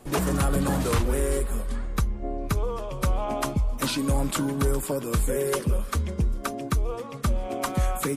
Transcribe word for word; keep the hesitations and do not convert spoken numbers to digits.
Different island on the wake up. And she know I'm too real for the fake love.